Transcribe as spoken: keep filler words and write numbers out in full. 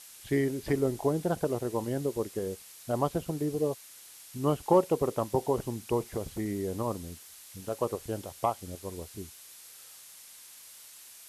Si, si lo encuentras, te lo recomiendo porque además es un libro, no es corto, pero tampoco es un tocho así enorme. Tendrá cuatrocientas páginas o algo así.